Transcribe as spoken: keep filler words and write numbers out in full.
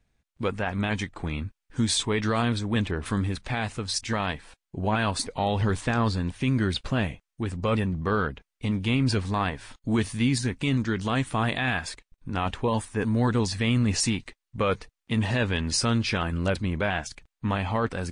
But that magic queen, whose sway drives winter from his path of strife, whilst all her thousand fingers play, with bud and bird, in games of life. With these a kindred life I ask, not wealth that mortals vainly seek, but, in heaven's sunshine let me bask, my heart as